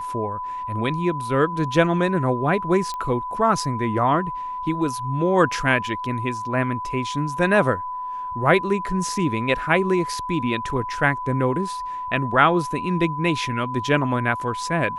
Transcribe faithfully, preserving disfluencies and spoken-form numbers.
for, and when he observed a gentleman in a white waistcoat crossing the yard, he was more tragic in his lamentations than ever, rightly conceiving it highly expedient to attract the notice and rouse the indignation of the gentleman aforesaid.